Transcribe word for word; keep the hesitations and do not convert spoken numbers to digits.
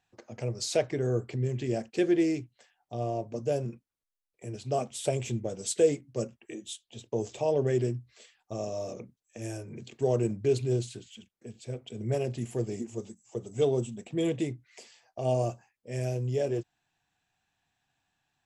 a kind of a secular community activity, uh, but then, and it's not sanctioned by the state, but it's just both tolerated, uh, and it's brought in business. It's just, it's an amenity for the for the for the village and the community, uh, and yet it.